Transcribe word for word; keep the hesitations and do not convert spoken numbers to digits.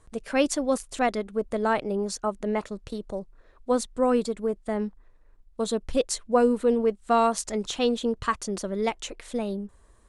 The crater was threaded with the lightnings of the Metal People, was broidered with them, was a pit woven with vast and changing patterns of electric flame.